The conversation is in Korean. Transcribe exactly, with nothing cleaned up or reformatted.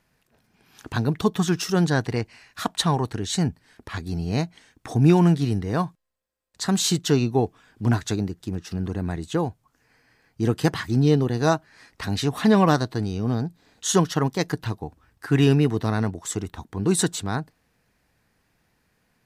방금 토토슬 출연자들의 합창으로 들으신 박인희의 봄이 오는 길인데요. 참 시적이고 문학적인 느낌을 주는 노래 말이죠. 이렇게 박인희의 노래가 당시 환영을 받았던 이유는 수정처럼 깨끗하고 그리움이 묻어나는 목소리 덕분도 있었지만